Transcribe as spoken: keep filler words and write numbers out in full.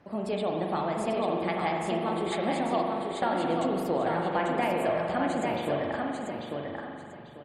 空接受我们的访问，先跟我们谈谈情况是什么时候到你的住所，然后把你带走，他们是怎么说的呢？他们是怎么说的呢？